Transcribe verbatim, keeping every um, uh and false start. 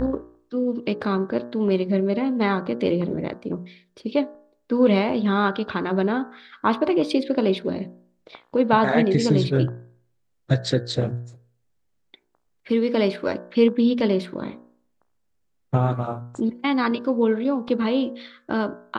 तू तू एक काम कर, तू मेरे घर में रह, मैं आके तेरे घर में रहती हूँ। ठीक है, तू रह यहाँ आके खाना बना। आज पता है किस चीज पे कलेश हुआ है? कोई बात भी है नहीं थी किस चीज कलेश पे? की, अच्छा अच्छा। फिर भी कलेश हुआ है, फिर भी कलेश हुआ है। हाँ हाँ। मैं नानी को बोल रही हूँ कि भाई,